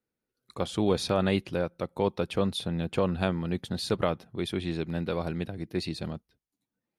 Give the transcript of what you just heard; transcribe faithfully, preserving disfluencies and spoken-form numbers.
Kas U S A näitlejad Dakota Johnson ja Jon Hamm on üksnes sõbrad või susiseb nende vahel midagi tõsisemat?